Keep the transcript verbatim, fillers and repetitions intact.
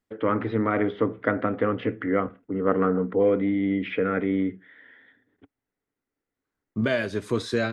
Certo, anche se magari questo cantante non c'è più, eh, quindi parlando un po' di scenari. Beh, se fosse